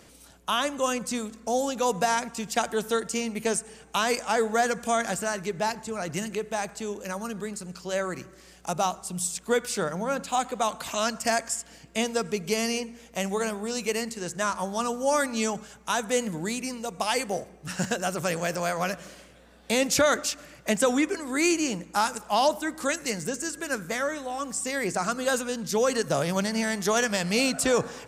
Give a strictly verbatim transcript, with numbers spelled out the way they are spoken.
I'm going to only go back to chapter thirteen because I, I read a part, I said I'd get back to it, I didn't get back to, and I want to bring some clarity about some scripture. And we're going to talk about context in the beginning, and we're going to really get into this. Now, I want to warn you, I've been reading the Bible. That's a funny way, the way I want it. In church. And so we've been reading uh, all through Corinthians. This has been a very long series. How many of you guys have enjoyed it, though? Anyone in here enjoyed it? Man, me too.